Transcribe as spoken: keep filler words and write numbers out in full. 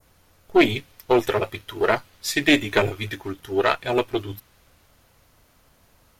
Qui, oltre alla pittura, si dedica alla viticoltura e alla produzione.